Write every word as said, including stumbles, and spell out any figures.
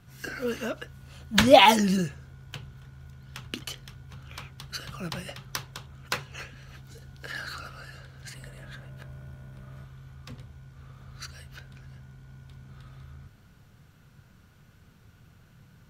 Curl it up. Looks like all about it. Skype.